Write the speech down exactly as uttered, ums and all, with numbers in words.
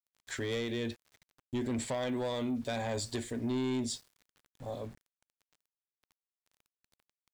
created. You can find one that has different needs. Uh,